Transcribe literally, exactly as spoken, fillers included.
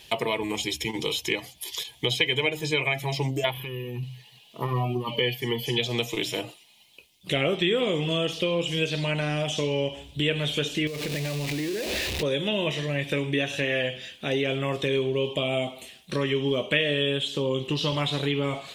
a probar unos distintos, tío. No sé, ¿qué te parece si organizamos un viaje a Budapest y me enseñas dónde fuiste? Claro, tío, uno de estos fines de semana o viernes festivos que tengamos libre, podemos organizar un viaje ahí al norte de Europa, rollo Budapest, o incluso más arriba